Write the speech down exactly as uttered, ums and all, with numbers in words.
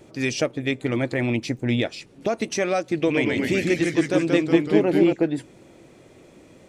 optzeci și șapte de kilometri ai municipiului Iași. Toate celelalte domenii, fie că discutăm de agricultură, fie că discutăm